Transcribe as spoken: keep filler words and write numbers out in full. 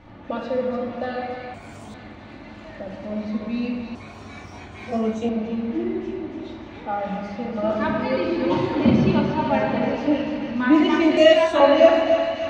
মাছের ভর্তা, তারপর বিফ, চিংড়ি আর হচ্ছে বিদেশিদের সঙ্গে